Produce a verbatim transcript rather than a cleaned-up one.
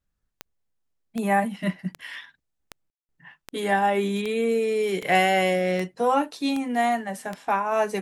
E aí e aí, eh, tô aqui, né, nessa fase.